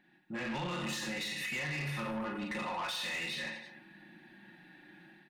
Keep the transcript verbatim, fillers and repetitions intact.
Wy wolle dus reservearring foar oare wike ôfsizze.